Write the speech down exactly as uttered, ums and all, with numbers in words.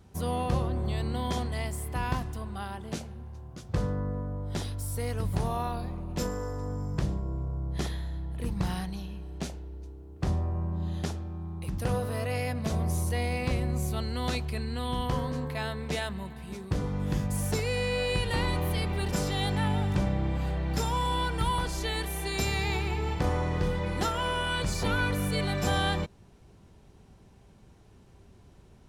Sogno e non è stato male, se lo vuoi rimani e troveremo un senso a noi che non cambiamo più. Silenzi per cena, conoscersi, lasciarsi le mani.